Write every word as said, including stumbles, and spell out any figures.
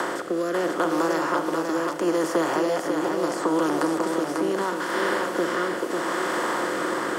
isku wareerna male xaqna gaartiida saaxaya suuran gamku fiina